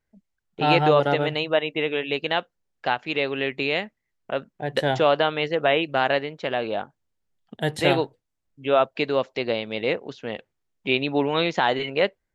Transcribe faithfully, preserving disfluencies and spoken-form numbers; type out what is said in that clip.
ठीक हाँ है, हाँ दो हफ्ते में बराबर। नहीं बनी थी रेगुलर, लेकिन अब काफी रेगुलरिटी है। अब अच्छा। चौदह में से भाई बारह दिन चला गया। अच्छा। देखो, जो आपके दो हफ्ते गए मेरे उसमें, ये नहीं बोलूंगा कि सारे दिन गया,